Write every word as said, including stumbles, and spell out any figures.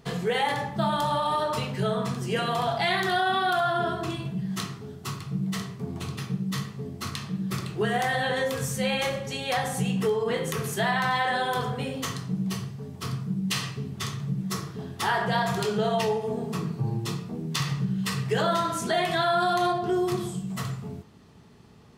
Red thought becomes your enemy. Where is the safety I seek? Oh, it's inside of me. I got the low gunslinger.